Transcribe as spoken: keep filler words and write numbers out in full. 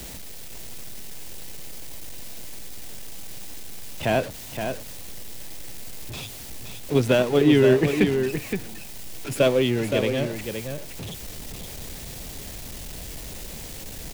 Cat? Cat? Was that what you were... What you were is that what you were getting at?